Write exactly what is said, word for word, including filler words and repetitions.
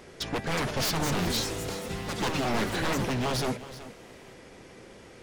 repair facilities. If you are currently using